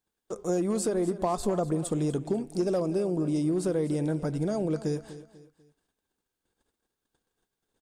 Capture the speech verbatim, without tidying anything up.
User ID password அப்படின்னு சொல்லி இருக்கும். இதில் வந்து உங்களுடைய யூசர் ஐடி என்னன்னு பார்த்தீங்கன்னா உங்களுக்கு